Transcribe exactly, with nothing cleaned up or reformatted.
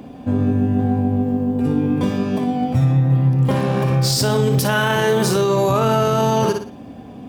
Sometimes the world